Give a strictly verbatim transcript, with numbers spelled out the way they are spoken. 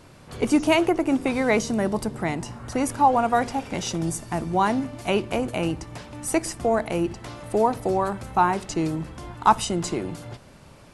If you can't get the configuration label to print, please call one of our technicians at one eight eight eight, six four eight, four four five two, option two.